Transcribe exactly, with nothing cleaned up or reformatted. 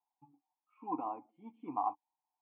数的机器码